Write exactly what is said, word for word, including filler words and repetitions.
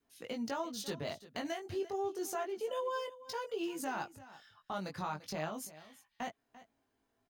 indulged a bit. And then people decided, you know what, time to ease up on the cocktails. Uh,